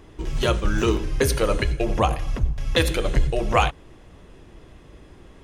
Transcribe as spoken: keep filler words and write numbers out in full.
Yeah, Baloo, it's gonna be alright. It's gonna be alright.